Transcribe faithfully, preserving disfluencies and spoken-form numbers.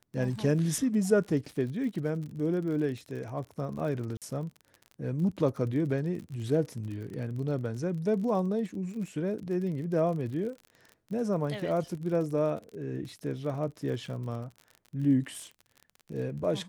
Yani kendisi bizzat teklif ediyor ki ben böyle böyle işte haktan ayrılırsam e, mutlaka diyor beni düzeltin diyor. Yani buna benzer ve bu anlayış uzun süre dediğin gibi devam ediyor. Ne zaman ki Evet. artık biraz daha e, işte rahat yaşama, lüks, e, başka